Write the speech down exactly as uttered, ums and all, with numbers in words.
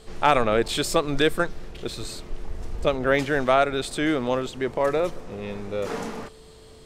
I don't know, it's just something different. This is something Grainger invited us to and wanted us to be a part of, and uh,